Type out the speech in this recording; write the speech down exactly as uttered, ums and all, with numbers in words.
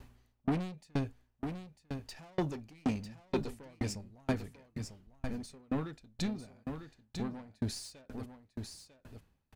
We need to we need to tell the game that the frog is alive again. Is alive. And so in order to do that, in order to do we're going to set we're going to set the